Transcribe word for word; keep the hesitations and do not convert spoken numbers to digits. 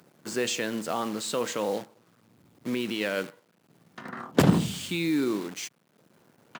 positions on the social media huge